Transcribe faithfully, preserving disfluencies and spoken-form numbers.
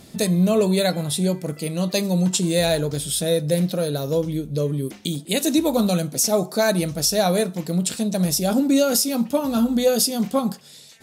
no lo hubiera conocido porque no tengo mucha idea de lo que sucede dentro de la W W E. Y este tipo, cuando lo empecé a buscar y empecé a ver, porque mucha gente me decía, haz un video de C M Punk, haz un video de C M Punk.